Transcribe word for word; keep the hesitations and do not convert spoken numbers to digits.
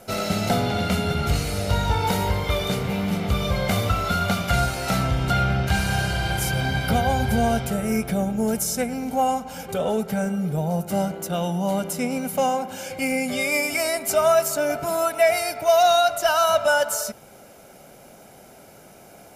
地球沒醒過，都跟我膊頭和天荒，然而現在誰伴你過，他不是。